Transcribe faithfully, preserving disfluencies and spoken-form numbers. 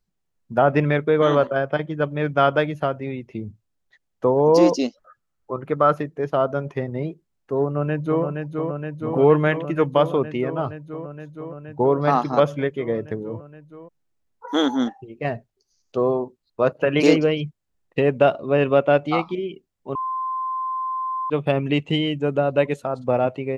दादी ने मेरे को एक बार हाँ। बताया था कि जब मेरे दादा की शादी हुई थी तो जी जी। उनके पास इतने साधन थे नहीं। तो उन्होंने जो उन्होंने जो उन्होंने जो गवर्नमेंट की जो बस उन्होंने होती है जो ना, उन्होंने जो उन्होंने जो उन्होंने जो गवर्नमेंट हाँ की हाँ। बस लेके गए थे वो। हम्म हम्म। ठीक है। तो बस चली जी गई जी। भाई। फिर दा- वह बताती है हाँ। कि उन जो फैमिली थी जो दादा के साथ बाराती गए